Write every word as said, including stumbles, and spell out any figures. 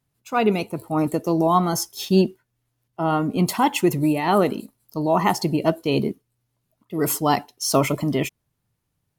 try to make the point that the law must keep um, in touch with reality. The law has to be updated to reflect social conditions.